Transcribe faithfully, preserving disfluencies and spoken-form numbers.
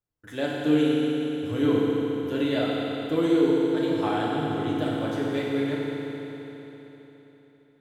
म्हटल्यार तळीं, न्हंयो, दर्या, तळयो आनी व्हाळांनी व्हडीं ताणपाचे वेगवेगळे